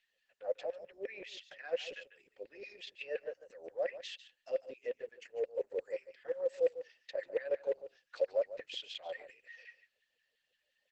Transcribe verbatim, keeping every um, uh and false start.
Now, Tom Reeves passionately believes in the rights of the individual over a powerful, tyrannical, collective society.